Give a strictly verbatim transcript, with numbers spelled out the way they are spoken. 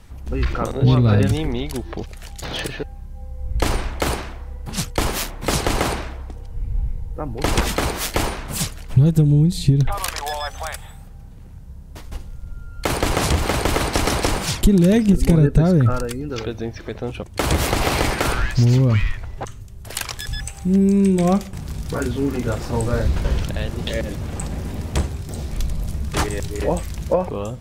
Oi, cagou uma área inimigo, pô. Tá morto. Não, tomou muito tiro. Que lag esse cara tá, velho. trezentos e cinquenta no chão. Boa. Hum, ó. Mais um ligação, velho. É, é. Ó, ó.